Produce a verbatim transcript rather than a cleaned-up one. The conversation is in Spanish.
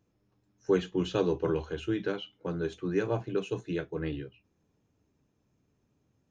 Fue expulsado por los jesuitas cuando estudiaba filosofía con ellos.